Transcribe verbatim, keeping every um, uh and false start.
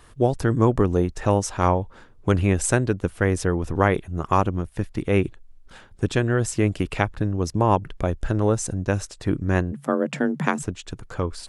Walter Moberly tells how, when he ascended the Fraser with Wright in the autumn of fifty-eight, the generous Yankee captain was mobbed by penniless and destitute men for return passage to the coast.